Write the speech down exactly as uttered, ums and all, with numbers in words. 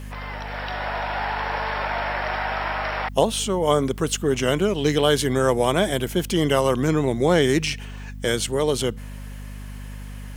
Also on the Pritzker agenda, legalizing marijuana and a fifteen dollars minimum wage, as well as a